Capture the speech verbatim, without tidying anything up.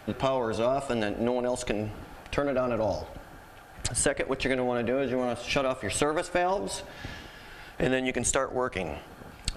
The power is off and then no one else can turn it on at all. Second, what you're going to want to do is you want to shut off your service valves, and then you can start working.